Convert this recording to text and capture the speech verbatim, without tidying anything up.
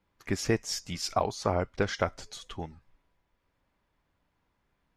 Gesetz, dies außerhalb der Stadt zu tun.